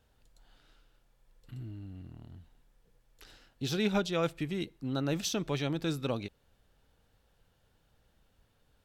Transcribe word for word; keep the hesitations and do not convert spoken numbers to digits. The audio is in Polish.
Hmm. Jeżeli chodzi o F P V, na najwyższym poziomie to jest drogie.